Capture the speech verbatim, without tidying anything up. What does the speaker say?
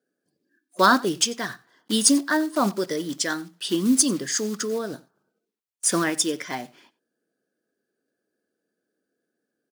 华北之大，已经安放不得一张平静的书桌了，从而揭开